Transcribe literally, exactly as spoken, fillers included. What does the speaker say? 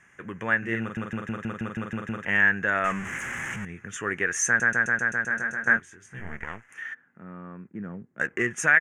it would blend in with, and um, you can sort of get a sense. There we go. Um, you know, it's actually